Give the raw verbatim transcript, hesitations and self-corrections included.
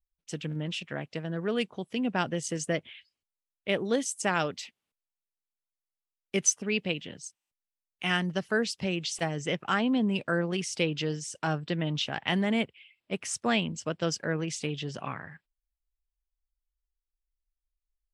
It's a dementia directive. And the really cool thing about this is that it lists out, it's three pages. And the first page says, if I'm in the early stages of dementia, and then it explains what those early stages are.